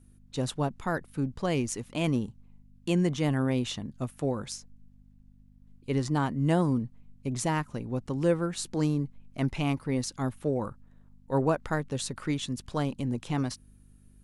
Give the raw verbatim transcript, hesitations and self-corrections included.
just what part food plays, if any, in the generation of force. It is not known exactly what the liver, spleen, and pancreas are for, or what part their secretions play in the chemistry